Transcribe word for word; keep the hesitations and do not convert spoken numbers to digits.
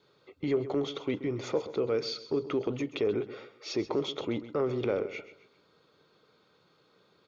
Y on construit une forteresse autour duquel s'est construit un village.